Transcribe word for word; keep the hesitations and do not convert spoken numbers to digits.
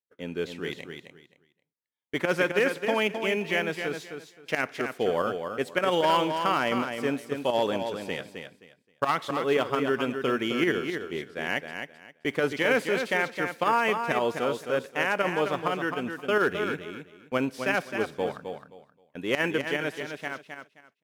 in this reading. Because at this point in Genesis chapter four, it's been a long time since the fall into sin. Approximately one hundred thirty years, to be exact. Because Genesis chapter five tells us that Adam was one hundred thirty when Seth was born. And the end of Genesis chapter